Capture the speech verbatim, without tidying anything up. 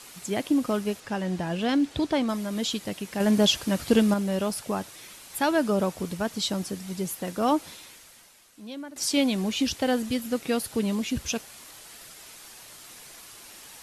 z jakimkolwiek kalendarzem. Tutaj mam na myśli taki kalendarz, na którym mamy rozkład całego roku dwa tysiące dwudziestego. Nie martw się, nie musisz teraz biec do kiosku, nie musisz przekonać